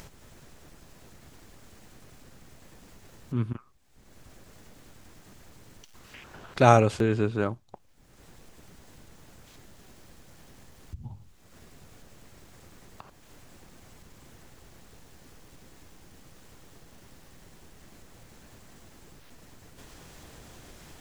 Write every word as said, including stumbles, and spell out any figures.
Ujú. Claro, sí, sí, sí.